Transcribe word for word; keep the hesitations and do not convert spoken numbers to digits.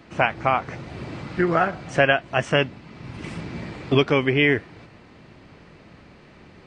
Fat cock. Do what? Said uh, I said, look over here.